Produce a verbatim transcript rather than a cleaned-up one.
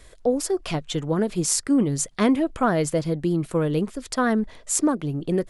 also captured one of his schooners and her prize that had been for a length of time smuggling in the